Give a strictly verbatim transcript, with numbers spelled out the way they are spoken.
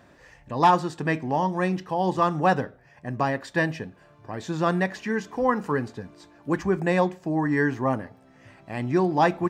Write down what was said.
It allows us to make long-range calls on weather, and by extension, prices on next year's corn, for instance, which we've nailed four years running. And you'll like what